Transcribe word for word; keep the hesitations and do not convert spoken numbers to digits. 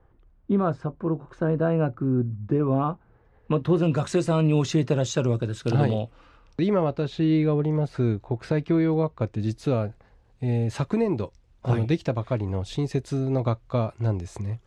今札幌国際大学では、まあ、当然学生さんに教えてらっしゃるわけですけれども、はい、今私がおります国際教養学科って実は、えー、昨年度あのできたばかりの新設の学科なんですね。